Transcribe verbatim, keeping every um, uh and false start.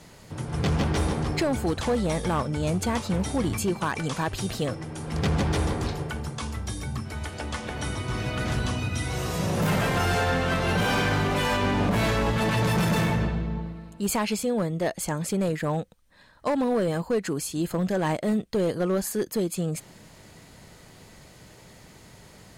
政府拖延老年家庭护理计划引发批评。以下是新闻的详细内容。欧盟委员会主席冯德莱恩对俄罗斯最近